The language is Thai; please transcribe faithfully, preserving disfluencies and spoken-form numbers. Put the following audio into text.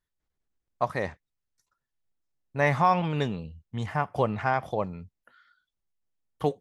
โอเคในห้องหนึ่งมีห้าคนห้าคนทุก